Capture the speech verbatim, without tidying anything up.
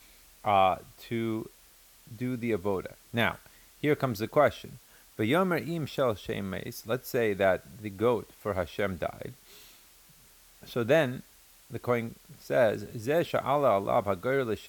uh, to do the avoda. Now, here comes the question. V'yomer im shel shemes. Let's say that the goat for Hashem died. So then the Kohen says, Zeh sha'ala alav hagoyer